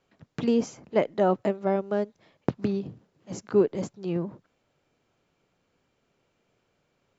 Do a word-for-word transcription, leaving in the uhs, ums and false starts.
please let the environment be as good as new